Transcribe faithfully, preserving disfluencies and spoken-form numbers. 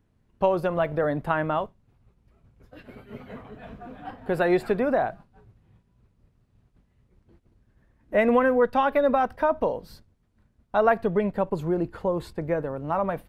pose them like they're in timeout. Because I used to do that. And when we're talking about couples, I like to bring couples really close together. A lot of my